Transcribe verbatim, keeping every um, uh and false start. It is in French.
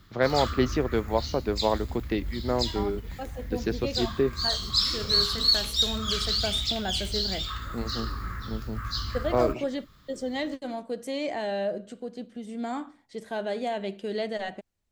vraiment un plaisir de voir ça, de voir le côté humain Non, de des fois, c'est de ces compliqué quand sociétés. on pratique de cette façon de cette façon-là, ça c'est vrai. Mmh mh. Mmh mh. C'est vrai qu'en Ah, je projet professionnel, de mon côté, heu, du côté plus humain, j'ai travaillé avec, heu, l'aide à la